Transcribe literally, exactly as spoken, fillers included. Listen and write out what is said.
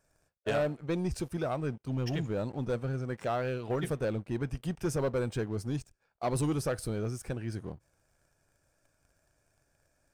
Ja. Ähm, wenn nicht so viele andere drumherum Stimmt. wären und einfach eine klare Rollenverteilung gäbe. Die gibt es aber bei den Jaguars nicht. Aber so wie du sagst, Tony, das ist kein Risiko.